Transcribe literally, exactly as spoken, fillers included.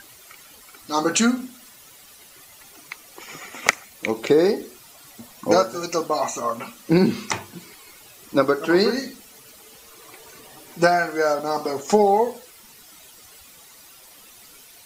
Number two. Okay. That oh. little bastard. Mm. Number, number three. three. Then we have number four.